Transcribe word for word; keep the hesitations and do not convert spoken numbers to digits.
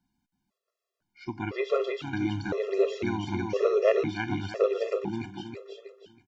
supervisions per la investigació dels horaris dels